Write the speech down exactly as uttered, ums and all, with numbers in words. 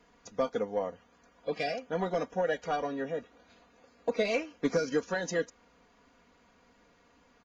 It's a bucket of water. Okay. Then we're going to pour that cloud on your head. Okay. Because your friends here